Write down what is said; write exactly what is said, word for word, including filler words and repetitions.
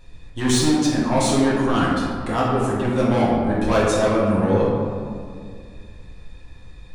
"Your sins and also your crimes, God will forgive them all," replied Savonarola.